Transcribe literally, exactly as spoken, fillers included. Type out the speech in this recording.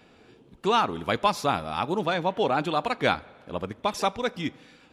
Claro, ele vai passar, a água não vai evaporar de lá para cá, ela vai ter que passar por aqui.